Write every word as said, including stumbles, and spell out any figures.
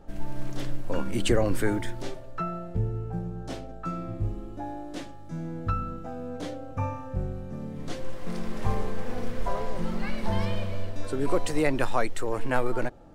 Or eat your own food. So we've got to the end of High Tor. Now we're going to